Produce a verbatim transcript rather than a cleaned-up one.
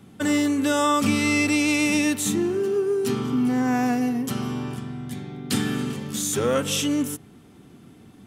And don't get here tonight, searching for